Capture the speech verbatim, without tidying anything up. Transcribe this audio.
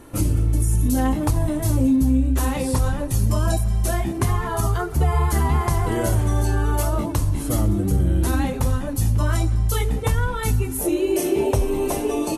Smiling. I once was, but now I'm found. Yeah, family man. I once blind, but now I can see.